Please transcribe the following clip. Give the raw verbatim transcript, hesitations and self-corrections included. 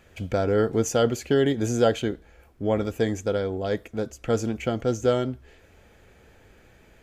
better with cybersecurity. This is actually one of the things that I like that President Trump has done.